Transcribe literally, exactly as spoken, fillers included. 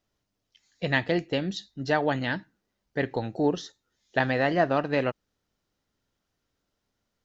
En aquell temps ja guanyà, per concurs, la medalla d'or de l'Orquestra Sinfònica de Catalunya.